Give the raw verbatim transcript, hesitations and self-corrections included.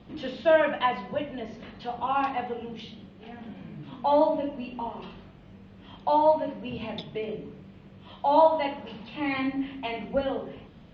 to serve as witness to our evolution. All that we are, all that we have been, all that we can and will